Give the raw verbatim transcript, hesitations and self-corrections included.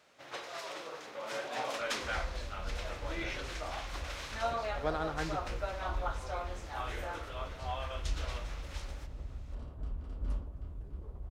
ولا انا عندي